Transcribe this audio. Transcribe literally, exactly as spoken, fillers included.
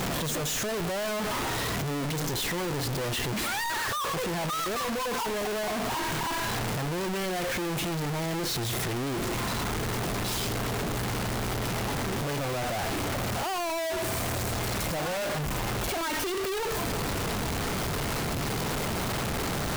Just go straight down, and you just destroy this dish. If you have a little bit of tomato, a little bit of that cream cheese and ham, this is for you. What do you know about that? Oh! Does that work? Can I keep you?